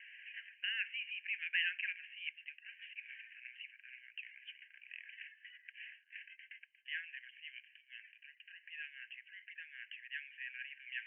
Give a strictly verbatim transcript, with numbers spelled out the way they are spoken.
Ah, sì, sì, prima, beh, anche la pastiglia, oddio, però la pastiglia va fatta, non si fa da oggi, non so perché. Di Andre pastiglia tutto quanto, troppi, troppi damaggi, troppi damaggi, vediamo se la ritocchiamo.